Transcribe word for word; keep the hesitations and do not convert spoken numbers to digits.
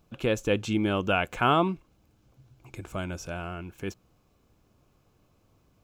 podcast at gmail dot com. You can find us on Facebook.